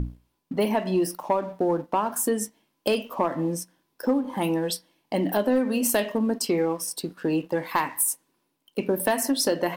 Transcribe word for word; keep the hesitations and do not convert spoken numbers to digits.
They have used cardboard boxes, egg cartons, coat hangers, and other recycled materials to create their hats. A professor said the